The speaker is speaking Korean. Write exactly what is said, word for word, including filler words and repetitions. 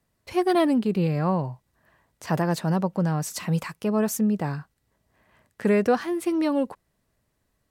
퇴근하는 길이에요. 자다가 전화 받고 나와서 잠이 다 깨버렸습니다. 그래도 한 생명을